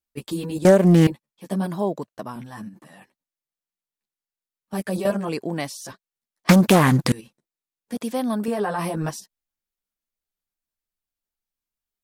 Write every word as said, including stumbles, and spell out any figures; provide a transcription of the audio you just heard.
kiinni Jörniin ja tämän houkuttavaan lämpöön. Vaikka Jörn oli unessa, hän kääntyi, veti Venlan vielä lähemmäs